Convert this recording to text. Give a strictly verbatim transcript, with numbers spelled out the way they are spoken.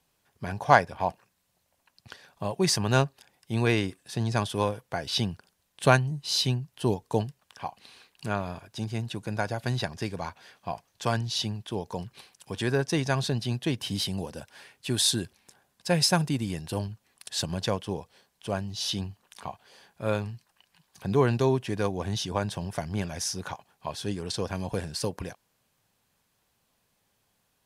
蛮快的哈。呃，为什么呢？因为圣经上说百姓专心做工。好，那今天就跟大家分享这个吧。好，专心做工。我觉得这一章圣经最提醒我的，就是在上帝的眼中，什么叫做专心？好，嗯、呃，很多人都觉得我很喜欢从反面来思考，好，所以有的时候他们会很受不了。